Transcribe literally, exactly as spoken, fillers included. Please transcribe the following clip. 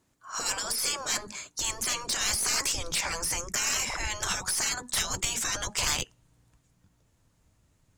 何老師問現正在沙田長城街勸學生早啲返屋企